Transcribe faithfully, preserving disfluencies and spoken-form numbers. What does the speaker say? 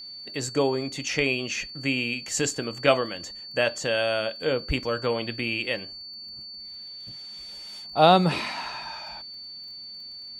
is going to change the system of government that uh, uh, people are going to be in? Um,